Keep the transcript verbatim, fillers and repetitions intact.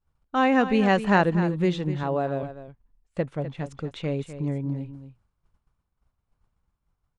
I hope he has had a new vision, however, said Francesco Cei sneeringly.